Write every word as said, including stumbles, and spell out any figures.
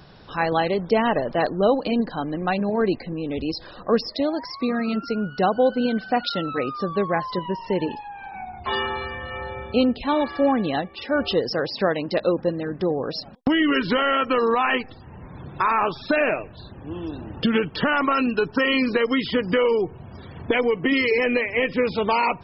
highlighted data that low-income and minority communities are still experiencing double the infection rates of the rest of the city. In California, churches are starting to open their doors. We reserve the right ourselves to determine the things that we should do that would be in the interest of our